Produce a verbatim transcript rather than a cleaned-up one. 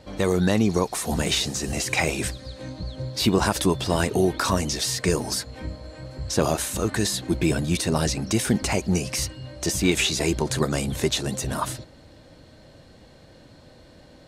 There are many rock formations in this cave. She will have to apply all kinds of skills. So her focus would be on utilizing different techniques to see if she's able to remain vigilant enough.